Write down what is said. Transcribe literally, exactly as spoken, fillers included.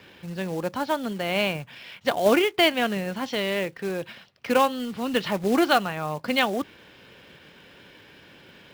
굉장히 오래 타셨는데 이제 어릴 때면은 사실 그 그런 부분들 잘 모르잖아요. 그냥 옷